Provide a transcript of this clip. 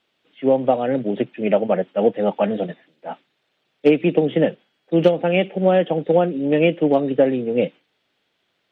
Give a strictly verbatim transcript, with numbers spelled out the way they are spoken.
지원 방안을 모색 중이라고 말했다고 백악관은 전했습니다. 에이피통신은 두 정상의 통화에 정통한 익명의 두 관계자를 인용해